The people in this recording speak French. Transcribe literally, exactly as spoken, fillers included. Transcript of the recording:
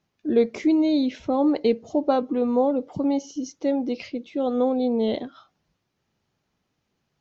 Le cunéiforme est probablement le premier système d'écriture non linéaire.